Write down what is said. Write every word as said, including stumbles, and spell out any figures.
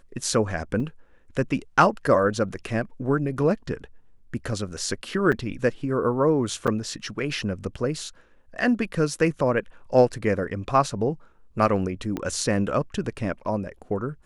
It so happened that the outguards of the camp were neglected because of the security that here arose from the situation of the place, and because they thought it altogether impossible not only to ascend up to the camp on that quarter,